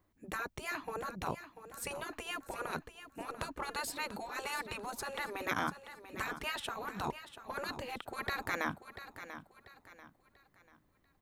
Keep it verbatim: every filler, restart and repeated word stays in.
दातिया होनत दो सिन्नतिया पोनत मध्य प्रदेश रे ग्वालियर डिवीजन रे मेना दातिया शहर दो होनत हेडक्वार्टर काना।